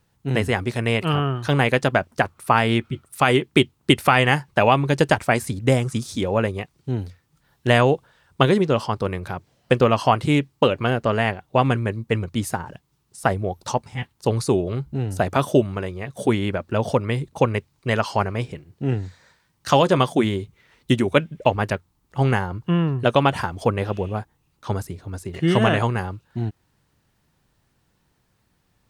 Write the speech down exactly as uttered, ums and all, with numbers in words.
ในสยามพิฆเนศครับข้างในก็จะแบบจัดไฟปิดไฟปิดปิดไฟนะแต่ว่ามันก็จะจัดไฟสีแดงสีเขียวอะไรเงี้ยแล้วมันก็จะมีตัวละครตัวหนึ่งครับเป็นตัวละครที่เปิดมาตอนแรกว่ามันเหมือนเป็นเหมือนปีศาจใส่หมวกท็อปแฮททรงสูงใส่ผ้าคลุมอะไรเงี้ยคุยแบบแล้วคนไม่คนในในละครไม่เห็นเขาก็จะมาคุยอยู่ๆก็ออกมาจากห้องน้ำแล้วก็มาถามคนในขบวนว่าเข้ามาสิเข้ามาสิเข้ามาในห้องน้ำ